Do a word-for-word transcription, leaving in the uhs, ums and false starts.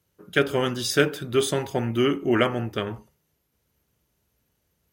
quatre-vingt-dix-sept deux cent trente-deux au Lamentin